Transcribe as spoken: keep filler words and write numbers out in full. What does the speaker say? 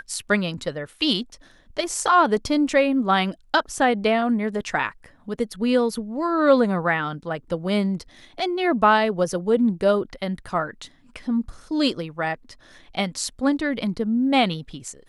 Springing to their feet, they saw the tin train lying upside down near the track, with its wheels whirling around like the wind, and nearby was a wooden goat and cart, completely wrecked and splintered into many pieces.